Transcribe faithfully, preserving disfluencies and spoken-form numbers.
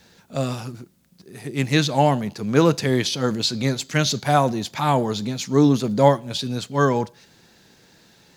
uh, in his army to military service against principalities, powers, against rulers of darkness in this world.